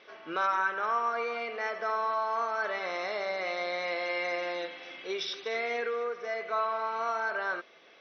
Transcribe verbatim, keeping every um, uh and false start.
معنای نداره عشق روزگارم